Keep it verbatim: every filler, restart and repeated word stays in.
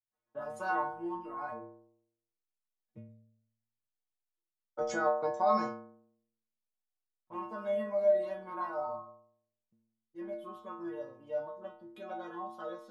That's how I'm being dry. अच्छा आप confirm है? हम तो नहीं, मगर ये मेरा ये मैं चूज कर दूँ या, या मतलब तुक्के लगा रहा हूँ सारे